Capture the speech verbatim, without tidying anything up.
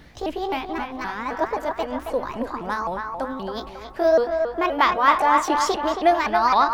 ที่พี่แนะนำนะก็คือจะเป็นสวนของเราตรงนี้คือมันแบบว่าจะชิคๆนิดนึงอะเนาะ